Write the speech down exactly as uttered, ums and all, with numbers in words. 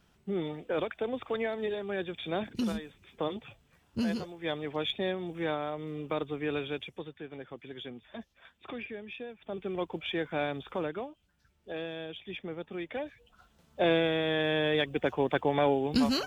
Hmm, rok temu skłoniła mnie moja dziewczyna, która jest stąd. Mm-hmm. Namówiła mnie właśnie, mówiła bardzo wiele rzeczy pozytywnych o pielgrzymce. Skusiłem się, w tamtym roku przyjechałem z kolegą, e, szliśmy we trójkę, e, jakby taką, taką małą, małą mm-hmm.